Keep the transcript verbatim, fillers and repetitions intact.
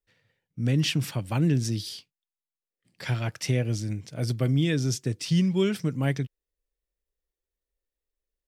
Menschen verwandeln sich Charaktere sind. Also bei mir ist es der Teen Wolf mit Michael